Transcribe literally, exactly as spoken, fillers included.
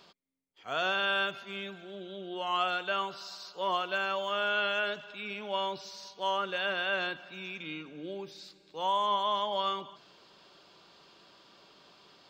حافظوا على الصلوات والصلاة الوسطى